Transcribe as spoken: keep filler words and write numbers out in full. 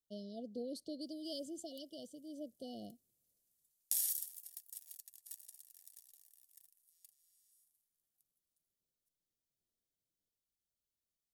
यार दोस्त होगी तो मुझे ऐसी सलाह कैसे दे सकता है?